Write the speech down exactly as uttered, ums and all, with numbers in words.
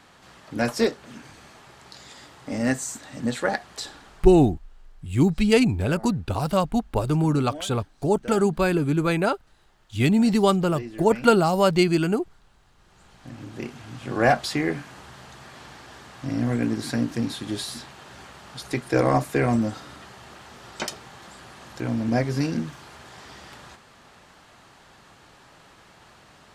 And that's it. And it's, and it's wrapped. పో UPI నెలకు దాదాపు పదమూడు లక్షల కోట్ల రూపాయల విలువైన ఎనిమిది వందల కోట్ల లావాదేవీలను wraps here. And we're going to do the same thing. So just stick that off there on the there on the magazine.